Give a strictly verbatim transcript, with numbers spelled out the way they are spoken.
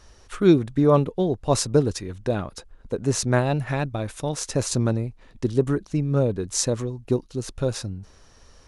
proved beyond all possibility of doubt that this man had by false testimony deliberately murdered several guiltless persons.